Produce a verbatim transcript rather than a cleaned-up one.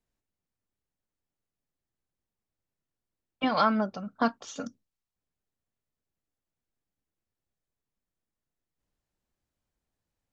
Yok, anladım. Haklısın.